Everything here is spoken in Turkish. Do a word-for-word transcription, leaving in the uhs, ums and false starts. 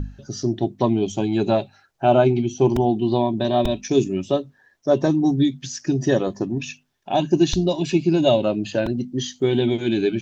kısım toplamıyorsan ya da herhangi bir sorun olduğu zaman beraber çözmüyorsan zaten bu büyük bir sıkıntı yaratırmış. Arkadaşın da o şekilde davranmış, yani gitmiş böyle böyle demiş.